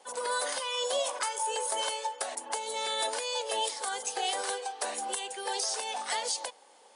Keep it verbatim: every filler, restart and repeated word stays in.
عزیزه دلم نمیخواد که اون یه گوشه عشق